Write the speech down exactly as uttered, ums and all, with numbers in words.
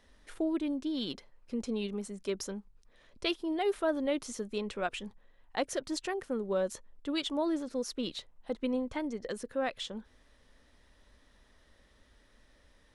Forward indeed, continued Missus Gibson, taking no further notice of the interruption, except to strengthen the words, to which Molly's little speech had been intended as a correction.